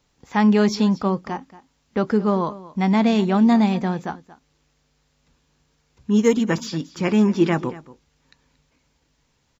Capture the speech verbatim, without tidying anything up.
産業振興課 ろくごーななぜろよんなな へどうぞ。緑橋チャレンジラボ